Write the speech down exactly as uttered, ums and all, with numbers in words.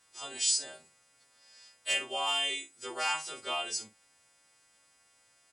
punish sin, and why the wrath of God is important.